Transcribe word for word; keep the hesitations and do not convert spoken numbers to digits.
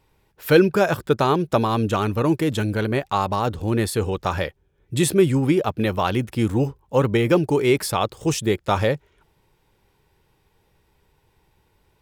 Film کا اختتام تمام جانوروں کے جنگل میں آباد ہونے سے ہوتا ہے، جس میں یووی اپنے والد کی روح اور بیگم کو ایک ساتھ خوش دیکھتا ہے۔